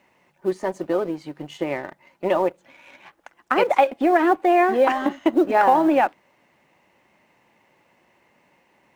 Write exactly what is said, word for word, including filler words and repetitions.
whose sensibilities you can share. You know, it's... it's I, if you're out there, yeah, yeah. call me up.